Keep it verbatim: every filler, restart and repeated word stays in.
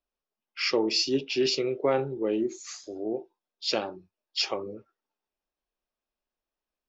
首席执行官为符展成。